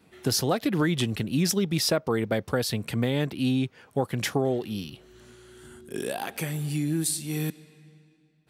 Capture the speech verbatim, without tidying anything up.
The selected region can easily be separated by pressing Command E or Control E. I can use you.